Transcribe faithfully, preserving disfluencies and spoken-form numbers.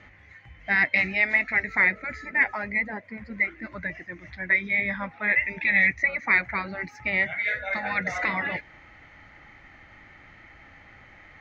Area में twenty five foots है। आगे जाते हैं तो देखते हैं उधर कितने फुट है। ये यहाँ पर इनके रेट्स हैं, ये फाइव थाउजेंड्स के हैं, तो वो डिस्काउंट हो